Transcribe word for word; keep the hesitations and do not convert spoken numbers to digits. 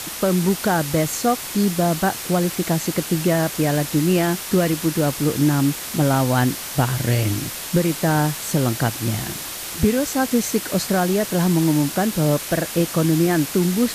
pembuka besok di babak kualifikasi ketiga Piala Dunia dua ribu dua puluh enam melawan Bahrain. Berita selengkapnya. Biro Statistik Australia telah mengumumkan bahwa perekonomian tumbuh